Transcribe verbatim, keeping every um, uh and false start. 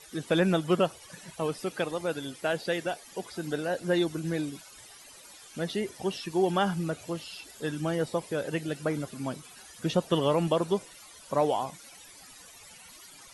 الفانلة البيضة او السكر الابيض اللي بتاع الشاي ده اقسم بالله زيه بالملي. ماشي خش جوه مهما تخش الميه صافيه، رجلك باينه في الميه. في شط الغرام برضه روعه.